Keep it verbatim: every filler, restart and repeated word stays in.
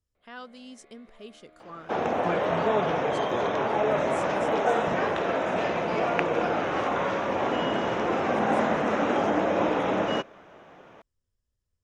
How these impatient climb.